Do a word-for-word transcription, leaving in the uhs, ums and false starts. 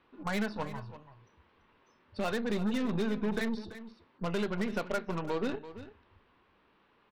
Minus one. So அதே மாதிரி இங்கேயும் வந்து டூ டைம்ஸ் மல்டிப்ளை பண்ணி சப்ட்ராக்ட் பண்ணும்போது